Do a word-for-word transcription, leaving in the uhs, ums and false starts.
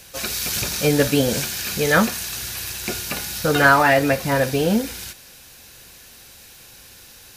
in the bean, you know. So now I add my can of beans.